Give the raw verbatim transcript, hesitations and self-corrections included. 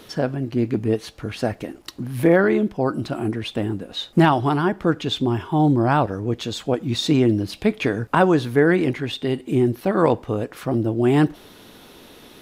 seven gigabits per second. Very important to understand this. Now, when I purchased my home router, which is what you see in this picture, I was very interested in throughput from the W A N.